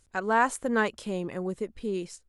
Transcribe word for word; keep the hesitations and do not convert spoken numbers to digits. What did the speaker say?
At last the night came, and with it peace.